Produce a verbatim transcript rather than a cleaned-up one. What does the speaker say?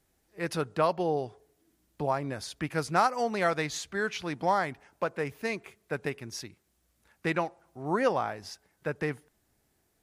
it's a double blindness, because not only are they spiritually blind, but they think that they can see. They don't realize that they've